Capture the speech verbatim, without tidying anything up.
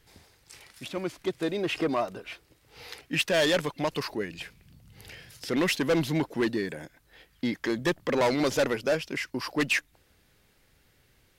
Isto chama-se catarinas queimadas. Isto é a erva que mata os coelhos. Se nós tivermos uma coelheira e que deite para lá umas ervas destas, os coelhos